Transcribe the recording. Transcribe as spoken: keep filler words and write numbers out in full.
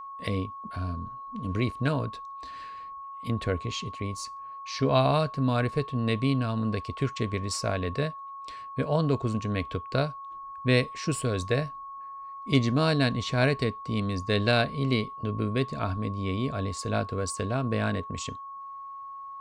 a um, brief note. In Turkish it reads, Şuaat-ı Marifetün Nebi namındaki Türkçe bir risalede ve on dokuzuncu mektupta ve şu sözde icmalen işaret ettiğimiz delail-i nübüvvet-i Ahmediye'yi aleyhissalatü vesselam beyan etmişim.